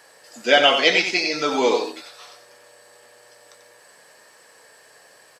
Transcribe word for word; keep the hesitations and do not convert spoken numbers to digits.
than of anything in the world.